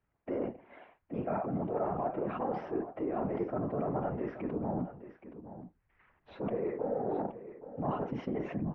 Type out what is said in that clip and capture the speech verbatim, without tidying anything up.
で、医学のドラマでハウスっていうアメリカのドラマなんですけども、それを、まあ、配信する